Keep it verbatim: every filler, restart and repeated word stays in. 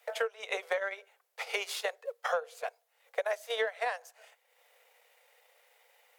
Naturally a very patient person. Can I see your hands?